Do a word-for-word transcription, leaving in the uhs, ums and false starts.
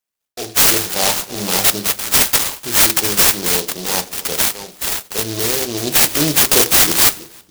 observar o máximo possível esse conhecimento em aplicação é meramente indicativo.